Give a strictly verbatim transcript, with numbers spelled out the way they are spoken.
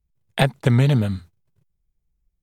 At the minimum.